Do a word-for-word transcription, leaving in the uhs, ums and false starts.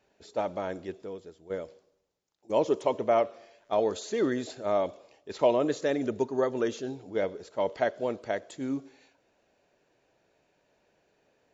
stop by and get those as well. We also talked about our series. Uh, it's called Understanding the Book of Revelation. We have it's called Pack One, Pack Two.